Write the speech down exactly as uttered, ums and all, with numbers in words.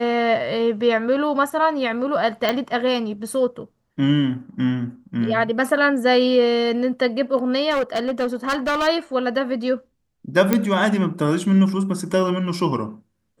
آه، بيعملوا مثلا يعملوا تقليد اغاني بصوته. امم امم يعني امم مثلا زي ان انت تجيب اغنية وتقلدها بصوت. هل ده لايف ولا ده فيديو؟ ده فيديو عادي، ما بتاخديش منه فلوس، بس بتاخدي منه شهرة.